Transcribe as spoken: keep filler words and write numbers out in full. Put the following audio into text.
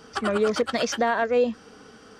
Maryosip na isda, are.